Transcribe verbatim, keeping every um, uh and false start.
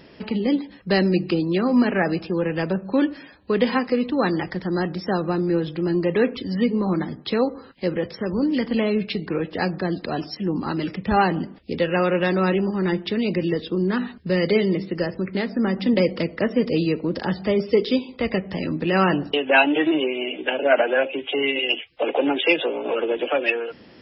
ክልል በሚገኘው መራቤቴ ወረዳ በኩል ወደ ሀገሪቱ ዋና ከተማ አዲስ አበባ የሚወስዱ መንገዶች ዝግ መሆናቸው ህብረተሰቡን ለተለያዩ ችግሮች አጋልጧል ሲሉም አመልክተዋል። የደራ ወረዳ ነዋሪ መሆናቸውን የገለጹና በደህንነት ስጋት ምክንያት ስማቸው እንዳይጠቀስ የጠየቁት አስተያየት ሰጪ ተከታዩም ብለዋል። ዳንድኒ ደራ ዳጋፊቼ ወልቆነም ሴሶ ወርበ ጀፋ